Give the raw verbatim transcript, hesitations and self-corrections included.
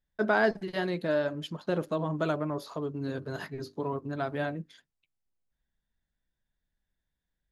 بعد يعني ك... مش محترف طبعا، بلعب انا واصحابي، بن... بنحجز كوره وبنلعب يعني.